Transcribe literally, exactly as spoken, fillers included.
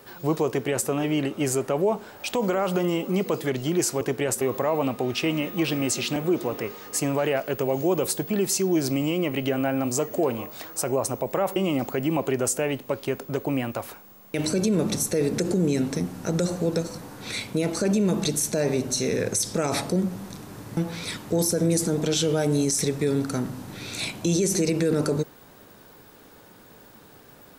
Выплаты приостановили из-за того, что граждане не подтвердили свое право на получение ежемесячной выплаты. С января этого года вступили в силу изменения в региональном законе. Согласно поправке, необходимо предоставить пакет документов. Необходимо представить документы о доходах, необходимо представить справку о совместном проживании с ребенком. И если ребенок